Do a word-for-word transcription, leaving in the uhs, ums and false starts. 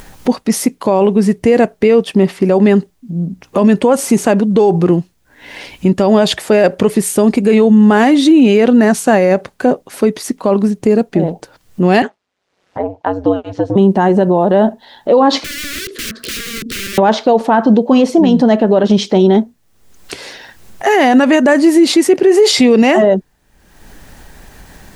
por psicólogos e terapeutas, minha filha, aumentou, aumentou assim, sabe, o dobro. Então, eu acho que foi a profissão que ganhou mais dinheiro nessa época, foi psicólogos e terapeuta, é. Não é? As doenças mentais agora, eu acho que eu acho que é o fato do conhecimento, né, que agora a gente tem, né? É, na verdade, existir sempre existiu, né? É.